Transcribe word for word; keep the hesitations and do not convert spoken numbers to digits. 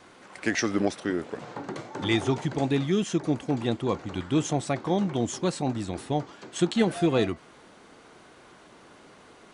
quelque chose de monstrueux, quoi. Les occupants des lieux se compteront bientôt à plus de deux cent cinquante, dont soixante-dix enfants, ce qui en ferait le